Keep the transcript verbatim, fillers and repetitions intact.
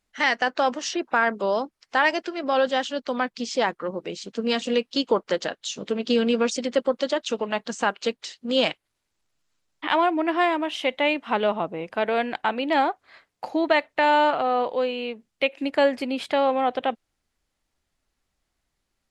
হ্যাঁ, তা তো অবশ্যই পারবো। তার আগে তুমি বলো যে আসলে তোমার কিসে আগ্রহ বেশি, তুমি আসলে কি করতে চাচ্ছো? তুমি কি ইউনিভার্সিটিতে পড়তে চাচ্ছো কোনো একটা সাবজেক্ট নিয়ে? আমার মনে হয় আমার সেটাই ভালো হবে, কারণ আমি না খুব একটা আহ, ওই টেকনিক্যাল জিনিসটাও আমার অতটা